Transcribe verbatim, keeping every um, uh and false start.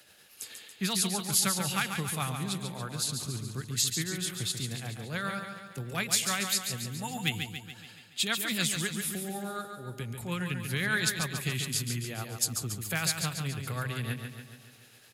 He's also worked with several high-profile musical artists, including Britney Spears, Christina Aguilera, the White Stripes, and Moby. Jeffrey has written for or been quoted in various publications and media outlets, including Fast Company, The Guardian, and